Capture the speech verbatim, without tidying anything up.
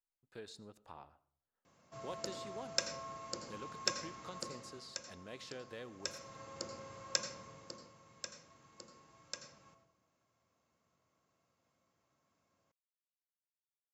person with power. What does she want? They look at the group consensus and make sure they're with it.